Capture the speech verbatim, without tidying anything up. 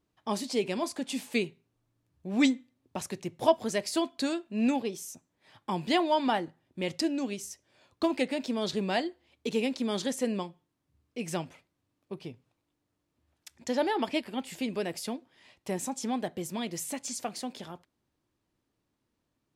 Ensuite, il y a également ce que tu fais. Oui, parce que tes propres actions te nourrissent. En bien ou en mal, mais elles te nourrissent. Comme quelqu'un qui mangerait mal et quelqu'un qui mangerait sainement. Exemple. Ok. T'as jamais remarqué que quand tu fais une bonne action, t'as un sentiment d'apaisement et de satisfaction qui, rap-